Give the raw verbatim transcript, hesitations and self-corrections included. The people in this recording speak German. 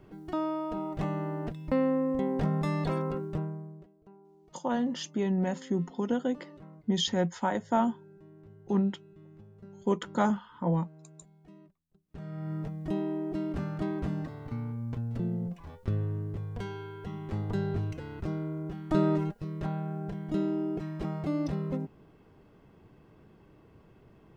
Rollen spielen Matthew Broderick, Michelle Pfeiffer und Rutger Hauer.